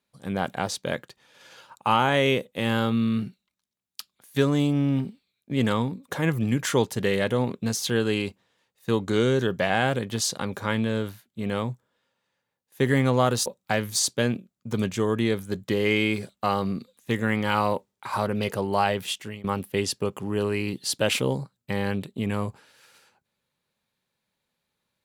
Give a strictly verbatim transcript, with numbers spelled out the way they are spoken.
in that aspect. I am feeling, you know, kind of neutral today. I don't necessarily feel good or bad. I just, I'm kind of, you know, figuring a lot of, I've spent the majority of the day um, figuring out how to make a live stream on Facebook really special. And, you know,